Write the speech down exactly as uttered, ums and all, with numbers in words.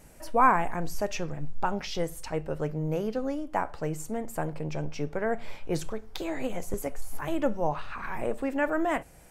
That's why I'm such a rambunctious type of, like, natally, that placement, Sun conjunct Jupiter, is gregarious, is excitable. Hi, if we've never met.